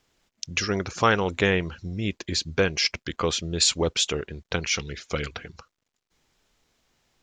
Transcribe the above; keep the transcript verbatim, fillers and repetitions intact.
During the final game, Meat is benched because Miss Webster intentionally failed him.